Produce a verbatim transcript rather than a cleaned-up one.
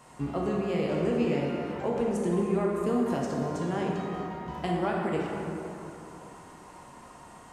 Olivier Olivier opens the New York Film Festival tonight. And rock critic